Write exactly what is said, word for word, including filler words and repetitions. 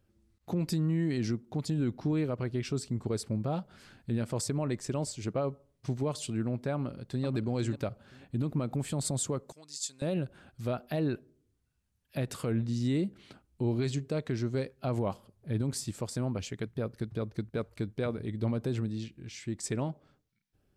continue et je continue de courir après quelque chose qui ne me correspond pas, eh bien forcément l'excellence, je ne vais pas pouvoir sur du long terme tenir des bons résultats. Et donc ma confiance en soi conditionnelle va, elle, être liée aux résultats que je vais avoir. Et donc si forcément bah, je fais que de perdre, que de perdre, que de perdre, que de perdre, et que dans ma tête je me dis je suis excellent,